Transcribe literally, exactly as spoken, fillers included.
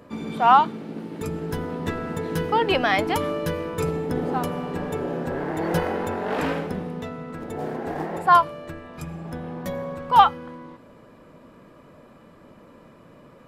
So? Kok lu diem aja? So? So? Kok